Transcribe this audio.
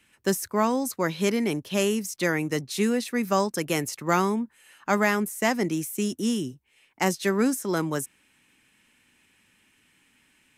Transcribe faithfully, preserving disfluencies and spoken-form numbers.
The scrolls were hidden in caves during the Jewish revolt against Rome around seventy C E, as Jerusalem was